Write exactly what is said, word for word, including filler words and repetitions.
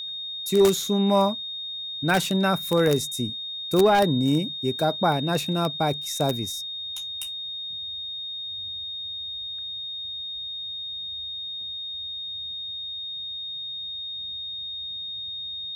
tí ó súnmọ́ National Forest tó wà ní ìkápá National Park Service.